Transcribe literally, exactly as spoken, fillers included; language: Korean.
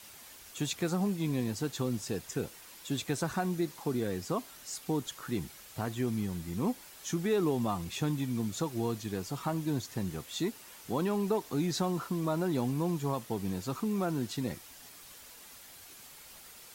주식회사 홍진경에서 전세트, 주식회사 한빛코리아에서 스포츠 크림, 다지오 미용비누, 주비의 로망, 현진금속 워즐에서 항균스텐 접시, 원용덕 의성 흑마늘 영농조합법인에서 흑마늘 진액,